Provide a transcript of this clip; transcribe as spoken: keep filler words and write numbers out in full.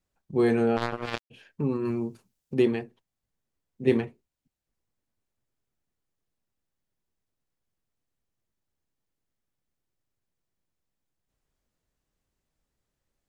Bueno, a ver, mm, dime, dime.